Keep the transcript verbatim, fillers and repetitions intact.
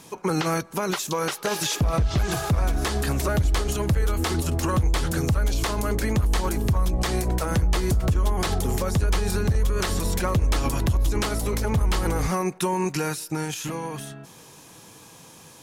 Tut mir leid, weil ich weiß, dass ich war, wenn du weißt. Kann sein, ich bin schon wieder viel zu drunk. Kann sein, ich fahr mein Beamer vor die Wand wie ein Idiot. Du weißt ja, diese Liebe ist riskant, aber trotzdem weißt du immer meine Hand und lässt nicht los.